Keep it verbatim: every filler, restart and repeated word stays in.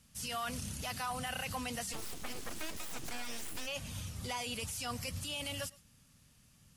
Y acá una recomendación de la dirección que tienen los